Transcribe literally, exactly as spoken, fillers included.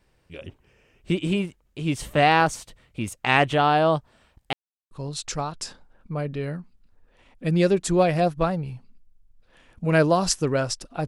good. He he he's fast. He's agile. Trot, my dear, and the other two I have by me. When I lost the rest, I